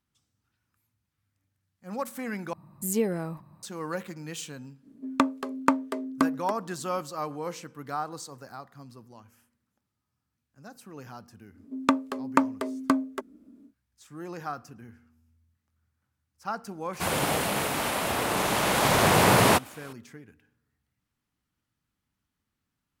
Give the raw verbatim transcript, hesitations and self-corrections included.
And what fearing God? Zero. To a recognition that God deserves our worship regardless of the outcomes of life. And that's really hard to do, I'll be honest. It's really hard to do. It's hard to worship unfairly treated.